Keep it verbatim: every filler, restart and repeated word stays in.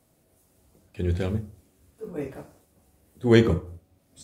Can you tell me? To wake up. To wake up.